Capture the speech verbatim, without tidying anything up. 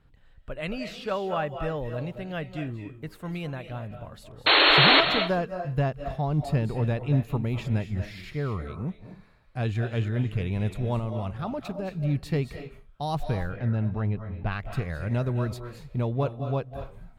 But any show I build, anything I do, it's for me and that guy in the bar stool. So how much of that that content or that information that you're sharing, as you're as you're indicating, and it's one-on-one, how much of that do you take off air and then bring it back to air? In other words, you know, what what